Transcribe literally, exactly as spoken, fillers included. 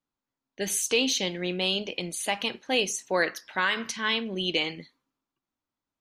The station remained in second place for its prime time lead-in.